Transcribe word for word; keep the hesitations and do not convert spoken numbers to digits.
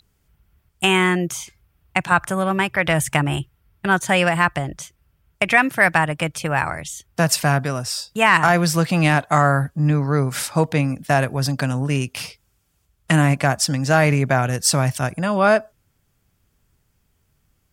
and I popped a little microdose gummy. And I'll tell you what happened. I drummed for about a good two hours. That's fabulous. Yeah. I was looking at our new roof, hoping that it wasn't going to leak. And I got some anxiety about it. So I thought, you know what?